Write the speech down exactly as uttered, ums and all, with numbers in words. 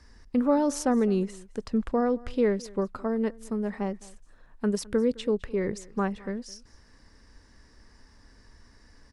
In royal ceremonies, the temporal peers wore coronets on their heads, and the spiritual peers mitres.